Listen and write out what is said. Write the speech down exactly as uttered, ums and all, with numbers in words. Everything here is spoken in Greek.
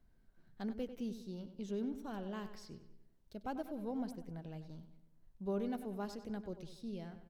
Αν πετύχει, η ζωή μου θα αλλάξει και πάντα φοβόμαστε την αλλαγή. Μπορεί να φοβάσαι την αποτυχία,